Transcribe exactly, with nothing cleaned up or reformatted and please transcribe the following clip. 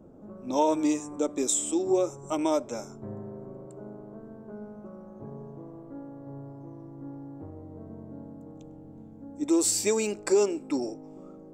Nome da pessoa amada. E do seu encanto